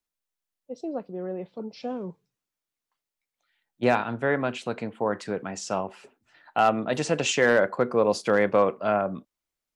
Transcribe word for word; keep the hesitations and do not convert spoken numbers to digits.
It seems like it'd be really a fun show. Yeah, I'm very much looking forward to it myself. Um, I just had to share a quick little story about um,